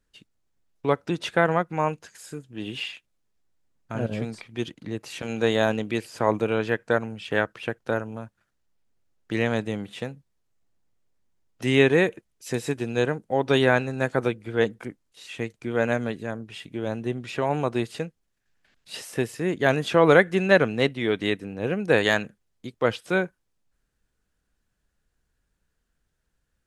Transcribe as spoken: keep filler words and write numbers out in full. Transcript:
Kulaklığı çıkarmak mantıksız bir iş. Hani Evet. çünkü bir iletişimde yani bir saldıracaklar mı şey yapacaklar mı bilemediğim için. Diğeri sesi dinlerim. O da yani ne kadar güve, gü- şey güvenemeyeceğim bir şey güvendiğim bir şey olmadığı için sesi yani şey olarak dinlerim. Ne diyor diye dinlerim de yani ilk başta